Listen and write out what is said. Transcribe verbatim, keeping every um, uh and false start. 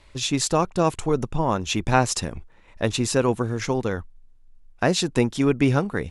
As she stalked off toward the pond, she passed him, and she said over her shoulder, "I should think you would be hungry."